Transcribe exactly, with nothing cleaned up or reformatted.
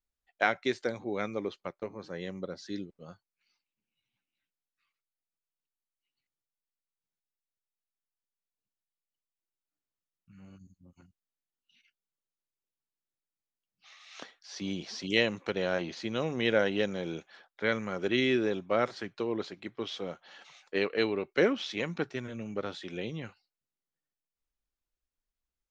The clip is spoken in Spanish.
Aquí están jugando los Patojos ahí en Brasil, ¿verdad? Sí, siempre hay. Si no, mira ahí en el Real Madrid, el Barça y todos los equipos ah, e- europeos siempre tienen un brasileño.